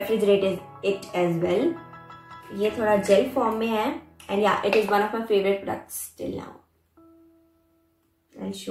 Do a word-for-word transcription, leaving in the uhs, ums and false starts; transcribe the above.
refrigerate it as well. ये थोड़ा jail form में है and yeah, it is one of my favorite products till now. I'll show